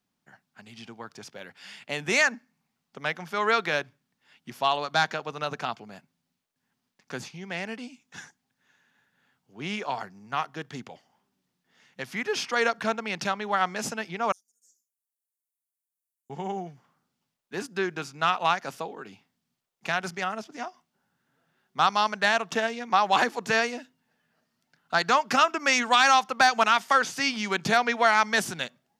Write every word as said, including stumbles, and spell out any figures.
I need you to work this better. And then, to make them feel real good, you follow it back up with another compliment. Because humanity, we are not good people. If you just straight up come to me and tell me where I'm missing it, you know what? Whoa, this dude does not like authority. Can I just be honest with y'all? My mom and dad will tell you. My wife will tell you. Like, don't come to me right off the bat when I first see you and tell me where I'm missing it.